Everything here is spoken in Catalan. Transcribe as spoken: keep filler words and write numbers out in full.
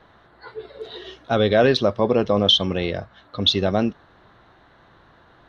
A vegades la pobra dona somreia, com si davant